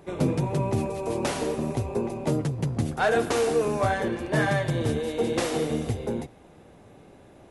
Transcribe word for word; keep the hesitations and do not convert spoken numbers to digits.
الفو والناني